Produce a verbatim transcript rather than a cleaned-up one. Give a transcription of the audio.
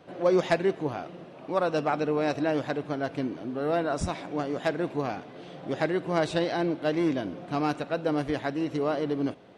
ويحركها. ورد بعض الروايات لا يحركها، لكن الرواية الأصح ويحركها يحركها شيئا قليلا كما تقدم في حديث وائل بن